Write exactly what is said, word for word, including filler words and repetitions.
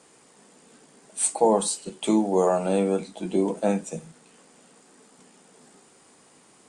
Of course, the two were unable to do anything.